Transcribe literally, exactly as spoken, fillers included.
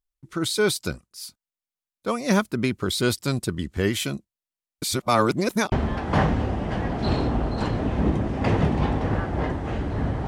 Persistence. Don't you have to be persistent to be patient?